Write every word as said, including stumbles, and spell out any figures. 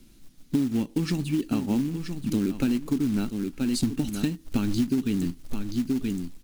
On voit aujourd'hui à Rome, aujourd'hui dans le palais Colonna, dans le palais son portrait par Guido Reni, par Guido Reni.